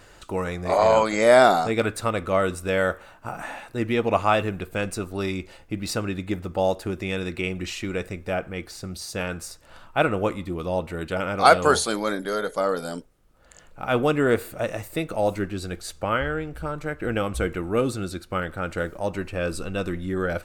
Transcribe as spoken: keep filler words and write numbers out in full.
scoring. They, oh, you know, yeah. They got a ton of guards there. Uh, they'd be able to hide him defensively. He'd be somebody to give the ball to at the end of the game to shoot. I think that makes some sense. I don't know what you do with Aldridge. I, I don't I know. personally wouldn't do it if I were them. I wonder if I, I think Aldridge is an expiring contract, or no, I'm sorry, DeRozan is expiring contract. Aldridge has another year